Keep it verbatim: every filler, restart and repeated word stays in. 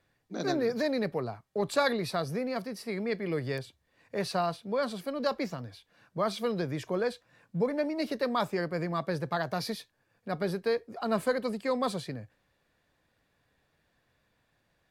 Ναι, δεν, ναι, ναι. δεν είναι πολλά. Ο Τσάρλι σας δίνει αυτή τη στιγμή επιλογές. Εσάς μπορεί να σας φαίνονται απίθανες. Μπορεί να σας φαίνονται δύσκολες. Μπορεί να μην έχετε μάθει, ρε παιδί μου, να παίζετε παρατάσεις. Να παίζετε, αναφέρετε το δικαίωμά σας είναι.